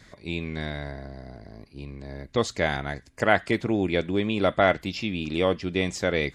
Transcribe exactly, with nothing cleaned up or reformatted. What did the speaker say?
In, in Toscana, crack Etruria, duemila parti civili, oggi udienza record.